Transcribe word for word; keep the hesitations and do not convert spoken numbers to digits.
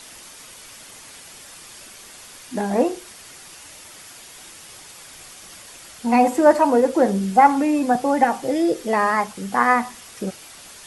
Đấy. Ngày xưa trong mấy cái quyển zombie mà tôi đọc ấy là chúng ta